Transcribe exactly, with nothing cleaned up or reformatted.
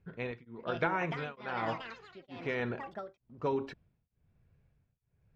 And if you are dying to know now, you can go to